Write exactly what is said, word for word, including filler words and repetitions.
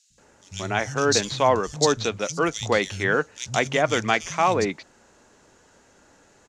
When I heard and saw reports of the earthquake here, I gathered my colleagues